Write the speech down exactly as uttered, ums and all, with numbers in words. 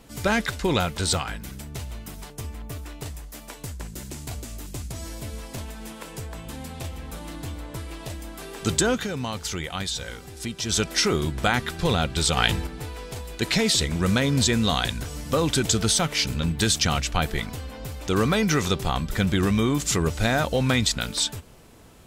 Back pull-out design. The Derco Mark three I S O features a true back pull-out design. The casing remains in line, bolted to the suction and discharge piping. The remainder of the pump can be removed for repair or maintenance.